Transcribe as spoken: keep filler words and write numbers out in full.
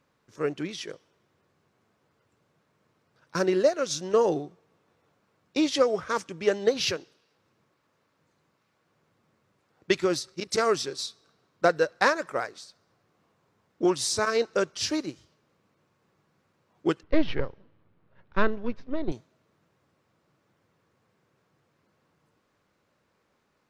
referring to Israel. And he let us know Israel will have to be a nation. Because he tells us that the Antichrist will sign a treaty with Israel and with many.